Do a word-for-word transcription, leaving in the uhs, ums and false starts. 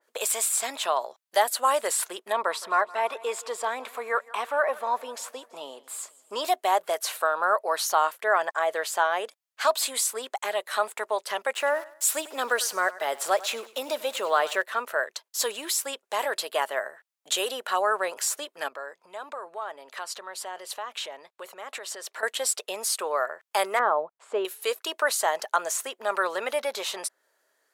is essential. That's why the Sleep Number Smart Bed is designed for your ever-evolving sleep needs. Need a bed that's firmer or softer on either side? Helps you sleep at a comfortable temperature? Sleep Number Smart Beds let you individualize your comfort, so you sleep better together. J D Power ranks Sleep Number number one in customer satisfaction with mattresses purchased in-store. And now, save fifty percent on the Sleep Number limited editions.